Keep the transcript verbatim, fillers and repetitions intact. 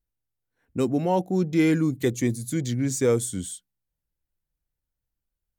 n'okpomọkụ dị elu nke twenty-two degrees Celsius.